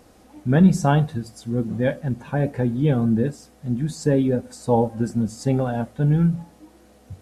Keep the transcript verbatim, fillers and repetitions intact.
Many scientists work their entire career on this, and you say you have solved this in a single afternoon?